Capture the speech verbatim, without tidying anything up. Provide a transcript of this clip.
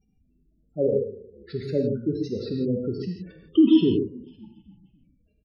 Alors, je salue aussi à ce moment précis tous ceux